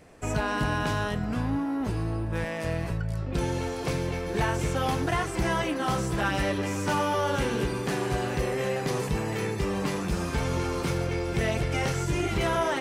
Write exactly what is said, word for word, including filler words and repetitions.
Esa nube, las sombras que hoy nos da el sol, caemos de color. ¿De qué sirvió